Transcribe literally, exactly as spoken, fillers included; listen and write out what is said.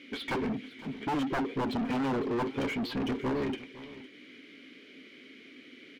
Skipping. Please book towards an annual old-fashioned Santa parade.